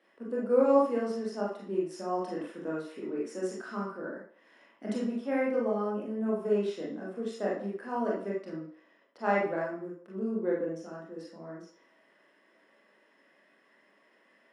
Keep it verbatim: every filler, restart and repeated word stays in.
But the girl feels herself to be exalted for those few weeks as a conqueror, and to be carried along in an ovation of which that bucolic victim, tied round with blue ribbons onto his horns,